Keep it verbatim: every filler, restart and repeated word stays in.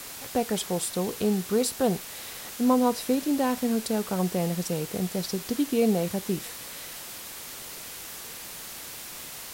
Backpackers Hostel in Brisbane. De man had veertien dagen in hotelquarantaine gezeten en testte drie keer negatief.